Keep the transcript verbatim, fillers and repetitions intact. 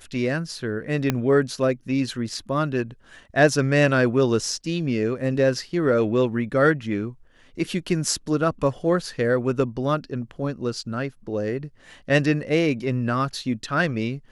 lofty answer, and in words like these responded, "As a man I will esteem you, and as hero will regard you, if you can split up a horsehair with a blunt and pointless knife blade, and an egg in knots you tie me,